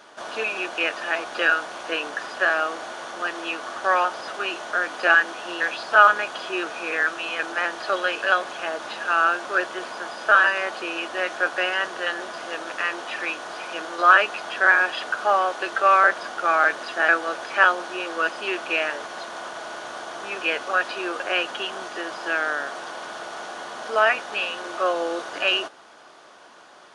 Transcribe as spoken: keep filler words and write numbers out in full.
Do you get I don't think so. When you cross we are done here Sonic, you hear me, a mentally ill hedgehog with a society that abandons him and treats him like trash. Call the guards, guards, I will tell you what you get. You get what you aching deserve. Lightning bolt eight.